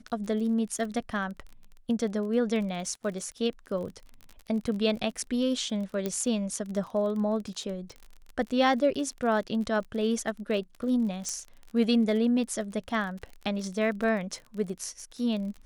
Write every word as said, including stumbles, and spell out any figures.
of the limits of the camp into the wilderness for the scapegoat, and to be an expiation for the sins of the whole multitude. But the other is brought into a place of great cleanness, within the limits of the camp, and is there burnt with its skin,